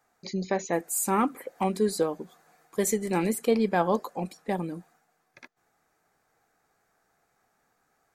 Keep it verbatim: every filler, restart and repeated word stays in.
C'est une façade simple en deux ordres, précédée d'un escalier baroque en piperno.